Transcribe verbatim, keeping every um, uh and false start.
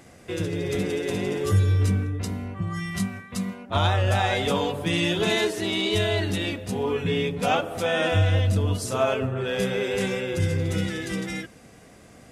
Alay yon Phérisien li pour les cafés tout saluer.